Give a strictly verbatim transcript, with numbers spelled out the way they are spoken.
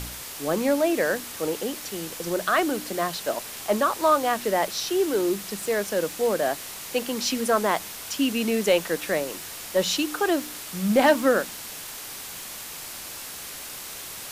One year later, twenty eighteen, is when I moved to Nashville. And not long after that, she moved to Sarasota, Florida, thinking she was on that T V news anchor train. Now, she could have never